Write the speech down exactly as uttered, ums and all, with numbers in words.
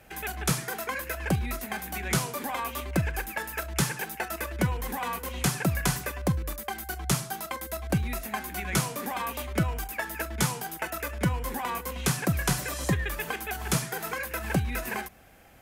It used to have to be like, no problem. No problem. It used to have to be like, no problem. No, no, no problem. It used to have